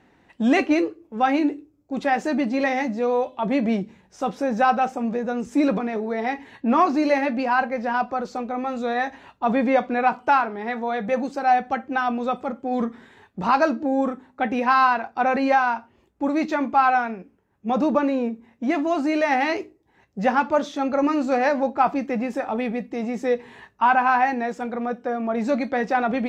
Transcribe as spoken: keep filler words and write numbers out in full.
लेकिन वहीं कुछ ऐसे भी जिले हैं जो अभी भी सबसे ज़्यादा संवेदनशील बने हुए हैं। नौ जिले हैं बिहार के जहां पर संक्रमण जो है अभी भी अपने रफ्तार में है। वो है बेगूसराय, पटना, मुजफ्फरपुर, भागलपुर, कटिहार, अररिया, पूर्वी चंपारण, मधुबनी। ये वो ज़िले हैं जहां पर संक्रमण जो है वो काफ़ी तेज़ी से अभी भी तेज़ी से आ रहा है। नए संक्रमित मरीजों की पहचान अभी भी